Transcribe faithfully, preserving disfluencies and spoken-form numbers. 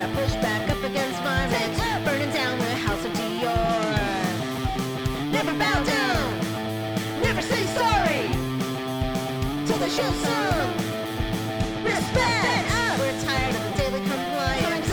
push back up against my rage, burning down the house of Dior. Never bow down, never say sorry, till they show some respect. We're tired of the daily compliance,